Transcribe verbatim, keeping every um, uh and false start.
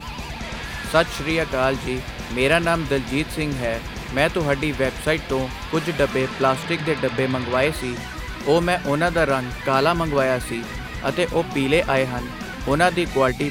ਸਤਿ ਸ਼੍ਰੀ ਅਕਾਲ ਜੀ, ਮੇਰਾ ਨਾਮ ਦਲਜੀਤ ਸਿੰਘ ਹੈ। ਮੈਂ ਤੁਹਾਡੀ ਵੈੱਬਸਾਈਟ ਤੋਂ ਕੁਝ ਡੱਬੇ ਪਲਾਸਟਿਕ ਦੇ ਡੱਬੇ ਮੰਗਵਾਏ ਸੀ। ਉਹ ਮੈਂ ਉਹਨਾਂ ਦਾ ਰੰਗ ਕਾਲਾ ਮੰਗਵਾਇਆ ਸੀ ਅਤੇ ਉਹ ਪੀਲੇ ਆਏ ਹਨ। ਉਹਨਾਂ ਦੀ ਕੁਆਲਿਟੀ